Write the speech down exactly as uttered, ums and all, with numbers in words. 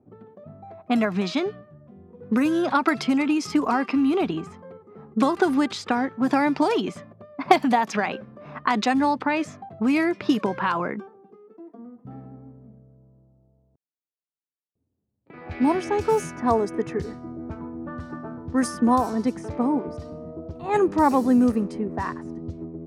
And our vision? Bringing opportunities to our communities, both of which start with our employees. That's right. At General Price, we're people-powered. Motorcycles tell us the truth. We're small and exposed, and probably moving too fast.